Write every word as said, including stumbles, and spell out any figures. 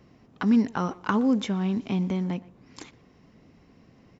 I mean uh, I will join and then like